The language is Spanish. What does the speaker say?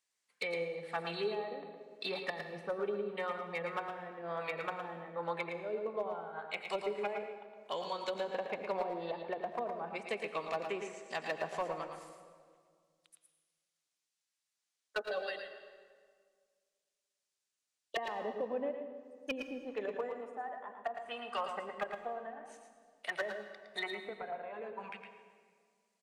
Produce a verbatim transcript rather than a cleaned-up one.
eh, familiar y están mis sobrinos, mi hermano, mi hermana, como que le doy como a Spotify o un montón de otras, como las plataformas, viste, que compartís la plataforma. Está bueno. Claro, es como una... Sí, sí, sí, que lo pueden usar hasta cinco o seis personas. Entonces le dije para regalo de cumpleaños.